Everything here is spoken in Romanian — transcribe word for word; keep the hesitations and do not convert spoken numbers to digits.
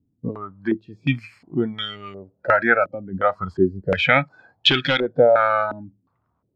decisiv în cariera ta de grafer, să zic așa, cel care te-a